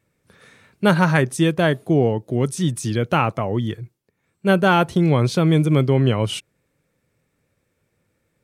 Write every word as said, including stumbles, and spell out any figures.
那他还接待过国际级的大导演。那大家听完上面这么多描述，